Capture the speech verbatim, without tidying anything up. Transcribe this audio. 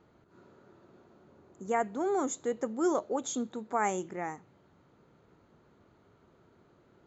я думаю что это было очень тупая игра